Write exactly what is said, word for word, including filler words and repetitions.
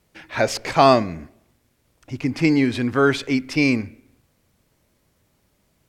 has come. He continues in verse eighteen.